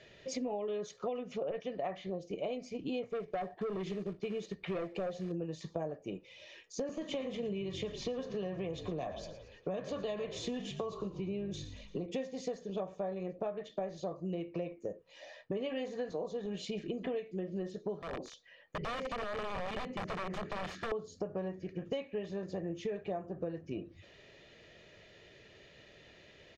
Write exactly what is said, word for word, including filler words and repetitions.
Furthermore, is calling for urgent action as the A N C E F F-backed coalition continues to create chaos in the municipality. Since the change in leadership, service delivery has collapsed. Roads are damaged, sewage spills continues, electricity systems are failing, and public spaces are neglected. Many residents also receive incorrect municipal bills. The D A is demanding immediate intervention to restore stability, protect residents, and ensure accountability.